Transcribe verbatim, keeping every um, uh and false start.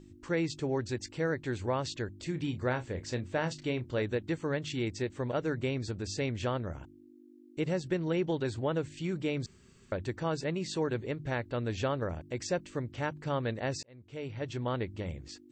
praise towards its characters roster, two D graphics and fast gameplay that differentiates it from other games of the same genre. It has been labeled as one of few games to cause any sort of impact on the genre, except from Capcom and S N K hegemonic games.